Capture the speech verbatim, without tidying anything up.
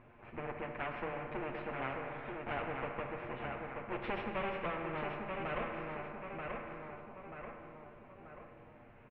Devo piantarsi two weeks from now uh, with the decision, which is based on uh, metal, metal, metal.